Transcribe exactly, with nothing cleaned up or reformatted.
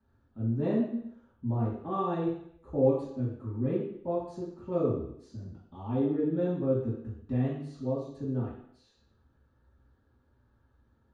And then my eye caught a great box of clothes, and I remembered that the dance was to night.